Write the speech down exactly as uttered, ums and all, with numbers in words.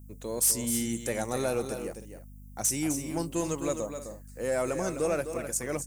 si te ganas la lotería. Así, un montón de plata. Eh, hablemos en dólares porque sé que los